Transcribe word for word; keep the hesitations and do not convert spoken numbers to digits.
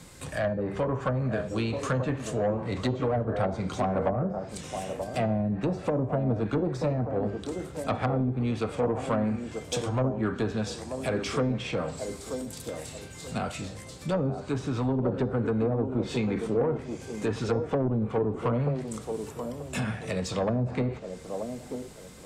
and a photo frame that we printed for a digital advertising client of ours. And this photo frame is a good example of how you can use a photo frame to promote your business at a trade show. Now, if you notice, this is a little bit different than the others we've seen before. This is a folding photo frame, and it's in a landscape.